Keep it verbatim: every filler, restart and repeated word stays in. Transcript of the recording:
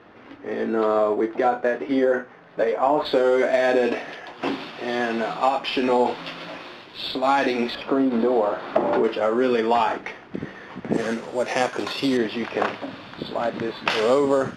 and uh, we've got that here. They also added an optional sliding screen door, which I really like. And what happens here is you can slide this door over